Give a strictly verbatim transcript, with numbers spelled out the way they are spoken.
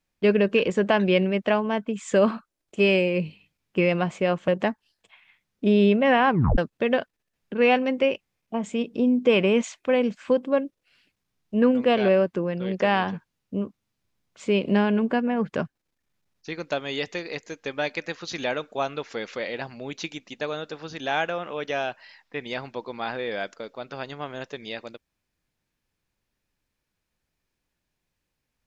Yo creo que eso también me traumatizó, que, que demasiado oferta y me daba miedo, pero realmente así interés por el fútbol nunca Nunca luego tuve, tuviste mucho. nunca, nu- sí, no, nunca me gustó. Sí, contame, ¿y este, este tema de que te fusilaron, cuándo fue? ¿Fue, eras muy chiquitita cuando te fusilaron o ya tenías un poco más de edad? ¿Cu- ¿Cuántos años más o menos tenías cuando...